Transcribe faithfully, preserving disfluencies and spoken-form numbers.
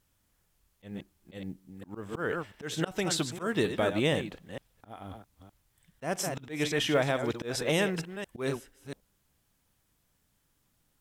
and and revert. There's nothing subverted by the end. Uh-uh. That's the biggest issue I have with this, and with